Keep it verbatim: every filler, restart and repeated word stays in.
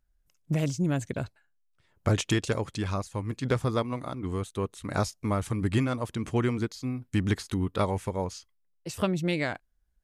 Hätte ich niemals gedacht. Bald steht ja auch die H S V-Mitgliederversammlung an. Du wirst dort zum ersten Mal von Beginn an auf dem Podium sitzen. Wie blickst du darauf voraus? Ich freue mich mega.